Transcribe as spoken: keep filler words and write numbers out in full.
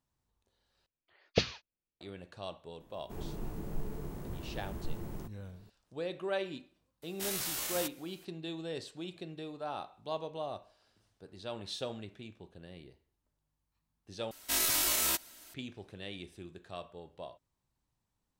You're in a cardboard box and you're shouting. Yeah. We're great. England is great. We can do this. We can do that. Blah, blah, blah. But there's only so many people can hear you. There's only people can hear you through the cardboard box.